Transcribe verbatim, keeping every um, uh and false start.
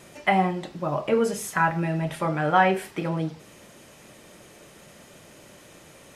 And well, it was a sad moment for my life. The only